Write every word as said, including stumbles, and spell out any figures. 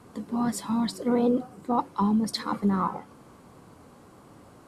The boy's horse ran for almost half an hour.